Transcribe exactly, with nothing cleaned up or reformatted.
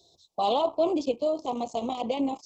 Walaupun di situ sama-sama ada nafsu